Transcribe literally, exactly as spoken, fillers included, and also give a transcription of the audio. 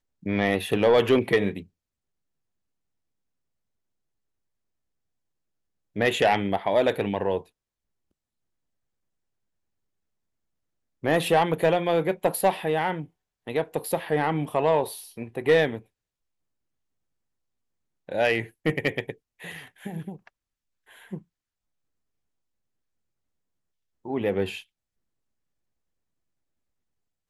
ماشي، اللي هو جون كينيدي. ماشي يا عم، هحاولك المرة دي. ماشي يا عم، كلام اجابتك صح يا عم. اجابتك صح يا عم، خلاص انت جامد. ايوه. قول يا باشا.